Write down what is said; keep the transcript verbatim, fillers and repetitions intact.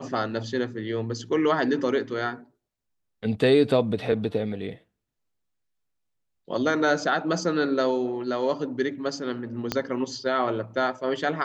عن نفسنا في اليوم، بس كل واحد ليه طريقته يعني. انت ايه طب بتحب تعمل ايه؟ والله انا ساعات مثلا لو لو واخد بريك مثلا من المذاكره نص ساعه ولا بتاع، فمش هلحق